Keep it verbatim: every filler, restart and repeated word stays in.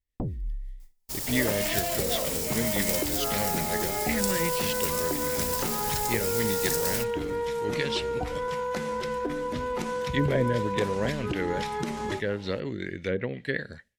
If you ask your customer, when do you want this done? And they go, yeah, well, it's just done right now. You know, when you get around to it. Well, guess what? You may never get around to it because oh, they don't care.